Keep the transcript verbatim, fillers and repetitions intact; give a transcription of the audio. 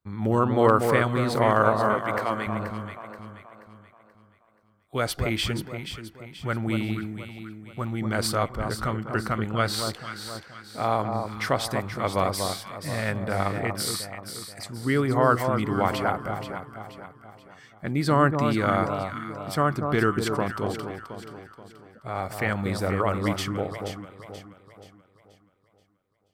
more and more, more families are, are becoming, becoming less patient when we when we mess up, and become, becoming less um, trusting of us, and um, it's it's really hard for me to watch happen. And these aren't the uh, these aren't the bitter, disgruntled uh, families that are unreachable.